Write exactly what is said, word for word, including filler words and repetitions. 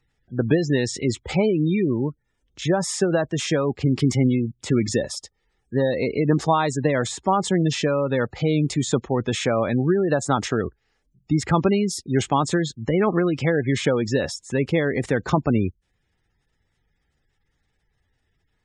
the business is paying you just so that the show can continue to exist. The, it implies that they are sponsoring the show, they are paying to support the show, and really that's not true. These companies, your sponsors, they don't really care if your show exists. They care if their company